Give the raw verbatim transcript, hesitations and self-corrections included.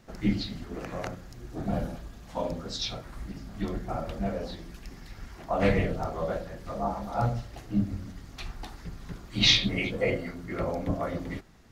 Bícsítóra a falunkhoz csak Gyurkára nevezünk. A levéltárra vetett a lábát. Ismét egy jubileum a jubileum.